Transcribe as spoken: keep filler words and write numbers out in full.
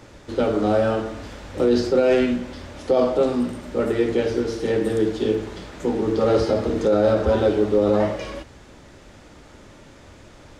बनाया और इस तरह ही स्टॉकटन तुहाडे कैसल स्टेट दे विच गुरुद्वारा स्थापित कराया, पहला गुरुद्वारा